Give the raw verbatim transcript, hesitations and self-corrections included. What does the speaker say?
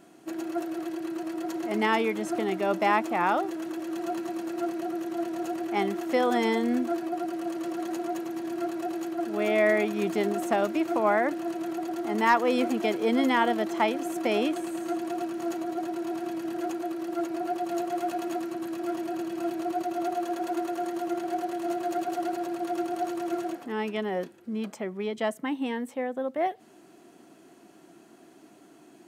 And now you're just going to go back out and fill in where you didn't sew before. And that way you can get in and out of a tight space. Now I'm going to need to readjust my hands here a little bit.